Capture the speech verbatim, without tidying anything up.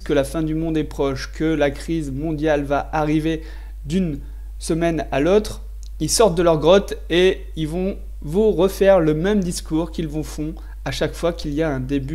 que la fin du monde est proche, que la crise mondiale va arriver d'une semaine à l'autre, ils sortent de leur grotte et ils vont vous refaire le même discours qu'ils vous font à chaque fois qu'il y a un début